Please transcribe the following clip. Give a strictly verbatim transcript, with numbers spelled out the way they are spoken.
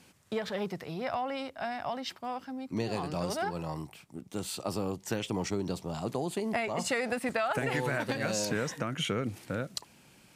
Ihr redet eh alle, äh, alle Sprachen miteinander, wir reden alles miteinander. Das, also zuerst einmal schön, dass wir auch da sind. Hey, schön, dass Sie da sind. Thank you for having us. Yes, danke schön. Ja.